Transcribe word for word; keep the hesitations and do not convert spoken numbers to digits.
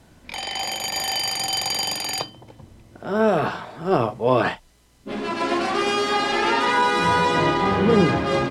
Oh, oh boy. Mm.